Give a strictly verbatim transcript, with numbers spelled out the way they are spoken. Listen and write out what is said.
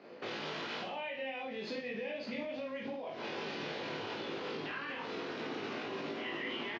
All right, now, you see, Dennis, give us a report. Donna. Yeah, there you go.